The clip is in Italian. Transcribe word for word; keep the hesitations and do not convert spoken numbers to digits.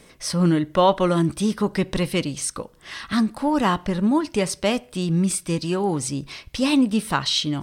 Sono il popolo antico che preferisco, ancora per molti aspetti misteriosi, pieni di fascino.